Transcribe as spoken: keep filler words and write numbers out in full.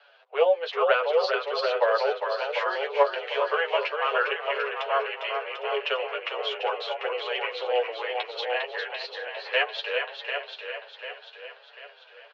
Well, Mister Rattles, Mister Sparkles, I'm sure you are to feel very much honored to hear Tommy D, fellow gentlemen, to sports, many ladies all the way to the Spaniards. Stamp, stamp, stamp, stamp, stamp, stamp, stamp.